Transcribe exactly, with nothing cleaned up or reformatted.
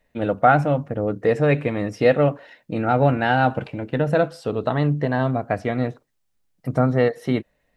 me lo paso, pero de eso de que me encierro y no hago nada porque no quiero hacer absolutamente nada en vacaciones. Entonces, sí.